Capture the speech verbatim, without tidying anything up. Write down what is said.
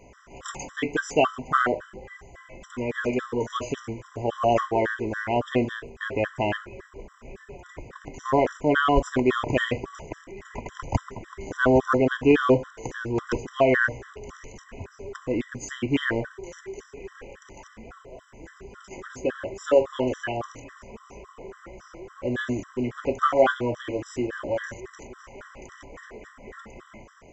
take this side apart, and I gotta get a little brushing a whole lot of water in there. I'll change it at that time. Alright, for now it's gonna be okay. And what we're gonna do is with this wire that you can see here, set that silk on it down, and then when you put the power on, you won't be able to see that wire.